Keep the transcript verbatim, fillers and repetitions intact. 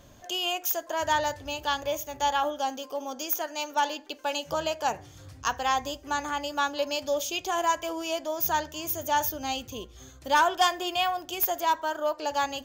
की एक सत्र अदालत में कांग्रेस नेता राहुल गांधी को मोदी सरनेम वाली टिप्पणी को लेकर आपराधिक मानहानि मामले में दोषी ठहराते हुए दो साल की सजा सुनाई थी। राहुल गांधी ने उनकी सजा पर रोक लगाने